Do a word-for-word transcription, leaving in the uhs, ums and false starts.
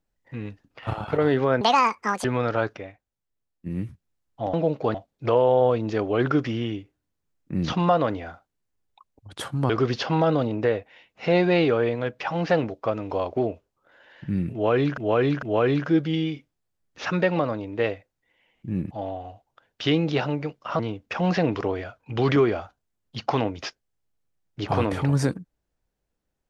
음. 그러면 아, 이번 내가 어, 지- 질문을 할게. 음, 어, 항공권. 너 이제 월급이 음, 천만 원이야. 천만, 월급이 천만 원인데 해외 여행을 평생 못 가는 거하고 음, 월, 월, 월급이 삼백만 원인데 음. 어, 비행기 항공, 항이 평생 무료야. 무료야. 이코노미, 아, 이코노미로. 평생,